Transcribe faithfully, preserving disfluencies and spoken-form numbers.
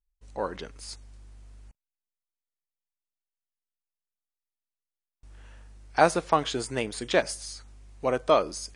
Origins. As the function's name suggests, what it does